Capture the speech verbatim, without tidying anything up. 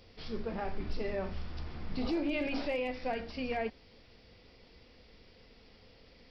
Super happy too. Did you hear me say S I T I?